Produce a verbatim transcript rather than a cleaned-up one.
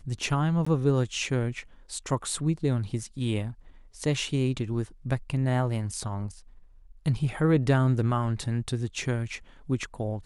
The chime of a village church struck sweetly on his ear, satiated with bacchanalian songs, and he hurried down the mountain to the church which called